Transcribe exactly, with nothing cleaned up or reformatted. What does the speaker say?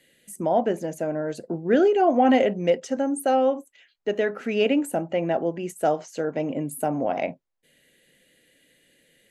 Small business owners really don't want to admit to themselves that they're creating something that will be self-serving in some way.